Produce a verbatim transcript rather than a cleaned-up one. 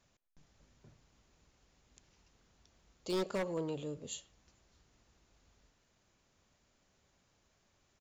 ты никого не любишь